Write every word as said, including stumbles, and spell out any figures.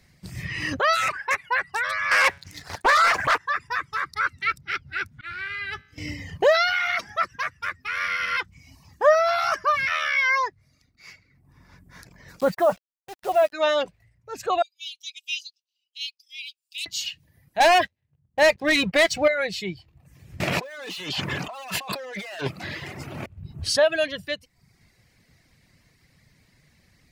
Let's go. Let's go back around. Let's go back around and take a visit. That greedy bitch. Huh? That greedy bitch. Where is she? Where is she? Oh, fuck her again. seven hundred fifty.